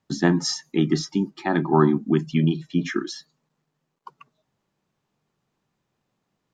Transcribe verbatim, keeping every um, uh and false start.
presents a distinct category with unique features.